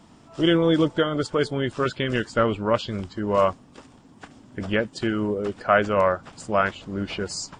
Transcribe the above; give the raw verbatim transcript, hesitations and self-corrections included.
We didn't really look down this place when we first came here because I was rushing to uh, to get to uh, Caesar slash Lucius.